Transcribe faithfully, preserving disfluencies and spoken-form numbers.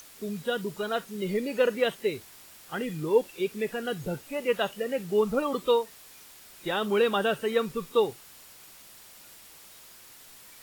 तुमच्या दुकानात नेहमी गर्दी असते आणि लोक एकमेकांना धक्के देत असल्याने गोंधळ उडतो. त्यामुळे माझा संयम चुकतो.